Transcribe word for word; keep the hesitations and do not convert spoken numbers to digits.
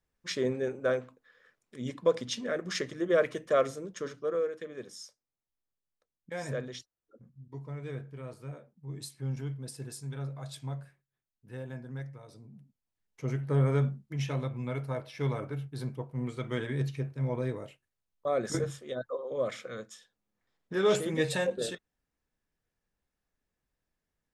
şeyinden yıkmak için yani bu şekilde bir hareket tarzını çocuklara öğretebiliriz. Yani bu konuda evet biraz da bu ispiyonculuk meselesini biraz açmak, değerlendirmek lazım. Çocuklarla da inşallah bunları tartışıyorlardır. Bizim toplumumuzda böyle bir etiketleme olayı var. Maalesef yani o var, evet. Bir de dostum Şey geçen şey